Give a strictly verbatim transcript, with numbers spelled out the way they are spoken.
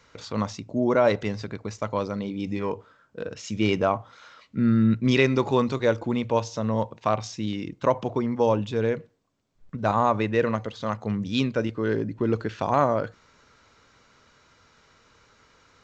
persona sicura e penso che questa cosa nei video eh, si veda. Mm, mi rendo conto che alcuni possano farsi troppo coinvolgere da vedere una persona convinta di, que- di quello che fa,